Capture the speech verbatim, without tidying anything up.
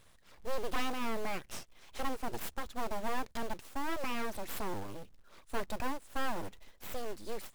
We began our march, heading for the spot where the road ended four miles or so away, for to go forward seemed useless.